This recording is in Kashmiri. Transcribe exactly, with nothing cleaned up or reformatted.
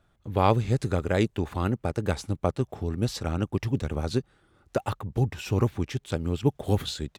واوٕ ہیتھ گگرایہ طوفان پتہٕ گژھنہٕ پتہٕ کھول مےٚ سرٛانہٕ کٹھیُک دروازٕ تہٕ اکھ بوٚڑ سۄرپھ وٕچھتھ ژمیوس بہٕ خوفہٕ سۭتۍ۔